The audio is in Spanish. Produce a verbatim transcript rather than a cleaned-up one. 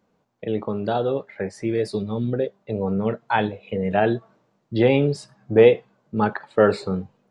El condado recibe su nombre en honor al general James B. McPherson.